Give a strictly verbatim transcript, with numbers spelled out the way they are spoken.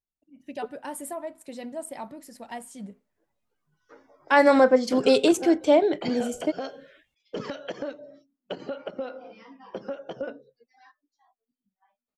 Des trucs un peu. Ah, c'est ça en fait, ce que j'aime bien, c'est un peu que ce soit acide. Ah non, moi pas du tout. Et est-ce que t'aimes les espèces...